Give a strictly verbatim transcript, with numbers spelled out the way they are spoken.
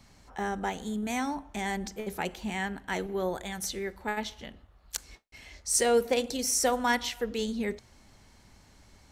uh, by email, and if I can, I will answer your question. So thank you so much for being here.